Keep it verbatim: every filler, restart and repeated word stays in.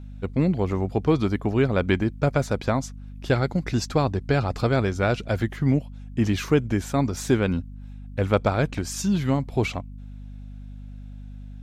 répondre, je vous propose de découvrir la B D Papa Sapiens, qui raconte l'histoire des pères à travers les âges avec humour et les chouettes dessins de Sévanie. Elle va paraître le six juin prochain.